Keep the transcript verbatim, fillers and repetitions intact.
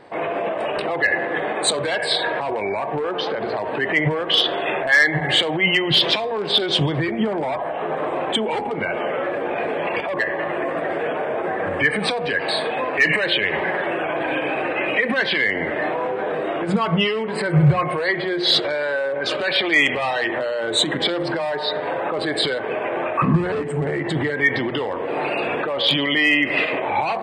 Okay, so that's how a lot works, that is how picking works, and so we use tolerances within your lot to open that. Okay, different subjects, impressioning. Impressioning. It's not new, this has been done for ages, uh, especially by uh, Secret Service guys, because it's a great way to get into a door. Because you leave hot